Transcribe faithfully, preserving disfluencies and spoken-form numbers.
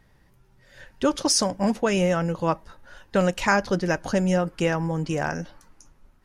D'autres sont envoyés en Europe dans le cadre de la Première Guerre mondiale.